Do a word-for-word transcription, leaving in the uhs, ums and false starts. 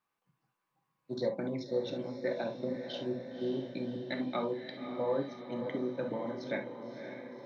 The Japanese version of the album achieved two in and out goals, including a bonus track.